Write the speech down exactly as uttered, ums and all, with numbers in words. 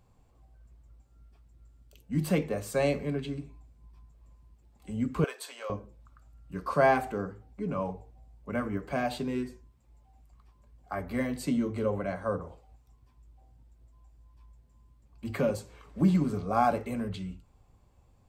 You take that same energy and you put it to your, your craft or, you know, whatever your passion is, I guarantee you'll get over that hurdle. Because we use a lot of energy